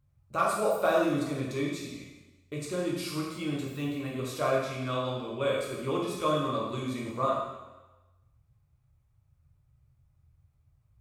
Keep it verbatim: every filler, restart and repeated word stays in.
That's what failure is going to do to you. It's going to trick you into thinking that your strategy no longer works, but you're just going on a losing run.